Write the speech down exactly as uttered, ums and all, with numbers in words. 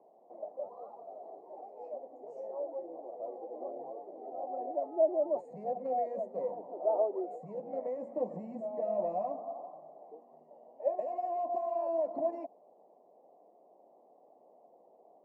Siedme miesto. Siedme miesto získava Eva Hotová.